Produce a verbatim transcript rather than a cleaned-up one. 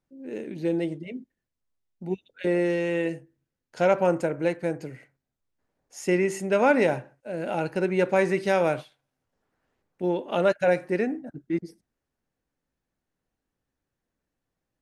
Eee, üzerine gideyim. Bu, eee, Kara Panter, Black Panther serisinde var ya, eee, arkada bir yapay zekâ var. Bu ana karakterin